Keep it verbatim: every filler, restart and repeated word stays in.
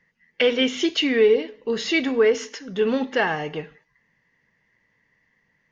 Elle est située au sud-ouest de Montague.